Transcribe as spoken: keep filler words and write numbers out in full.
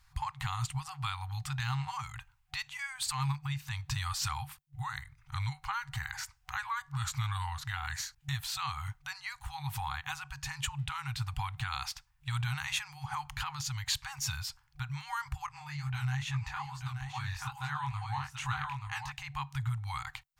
podcast was available to download. Did you silently think to yourself, wait, a new podcast? I like listening to those guys. If so, then you qualify as a potential donor to the podcast. Your donation will help cover some expenses, but more importantly, your donation tells the boys that they're on the right track and to keep up the good work.